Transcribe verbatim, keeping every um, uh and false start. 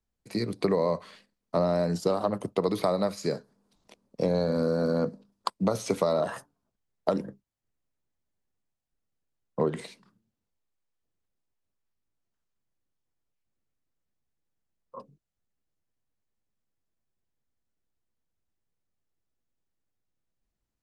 كتير قلت له اه. انا يعني الصراحه انا كنت بدوس على نفسي يعني. آه بس ف قال- قول لي.